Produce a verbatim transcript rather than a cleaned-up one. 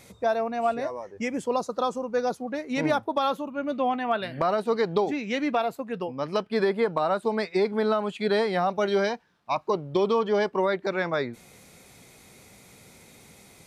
प्यारे होने वाले हैं। ये भी सोलह सत्रह सौ रुपए का सूट है। ये भी आपको बारह सौ रुपए में दो होने वाले हैं। बारह सौ के दो जी, ये भी बारह सौ के दो। मतलब कि देखिए बारह सौ में एक मिलना मुश्किल है, यहाँ पर जो है आपको दो दो जो है प्रोवाइड कर रहे हैं भाई।